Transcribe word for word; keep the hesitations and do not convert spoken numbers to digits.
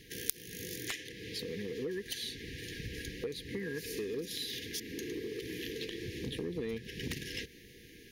So anyway, it works. Best part is it's really